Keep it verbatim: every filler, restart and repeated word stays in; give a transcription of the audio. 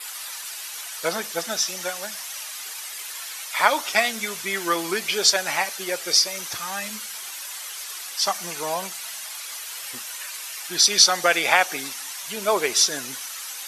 Doesn't it, doesn't it seem that way? How can you be religious and happy at the same time? Something's wrong. You see somebody happy, you know they sinned.